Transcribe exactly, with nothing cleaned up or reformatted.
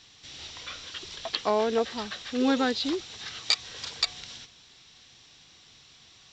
Oh, no problem. What about you?